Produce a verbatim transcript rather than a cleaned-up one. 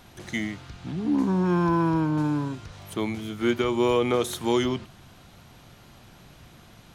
K- som zvedavá na svoju